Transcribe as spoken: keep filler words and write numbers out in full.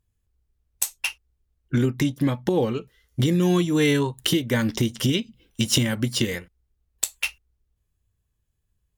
Lutich mapol gino yweyo kigang' tichgi ichieng' abichiel.